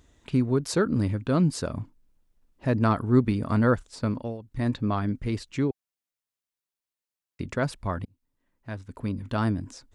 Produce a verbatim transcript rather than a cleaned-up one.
He would certainly have done so, had not Ruby unearthed some old pantomime paste jewel. The dress party as the Queen of Diamonds.